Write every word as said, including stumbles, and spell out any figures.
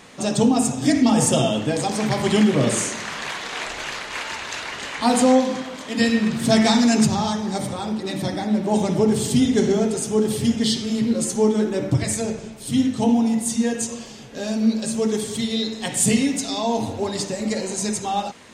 Der Thomas Rittmeister, der Samsung Puppet Universe. Also in den vergangenen Tagen, Herr Frank, in den vergangenen Wochen wurde viel gehört, es wurde viel geschrieben, es wurde in der Presse viel kommuniziert, ähm, es wurde viel erzählt auch und ich denke, es ist jetzt mal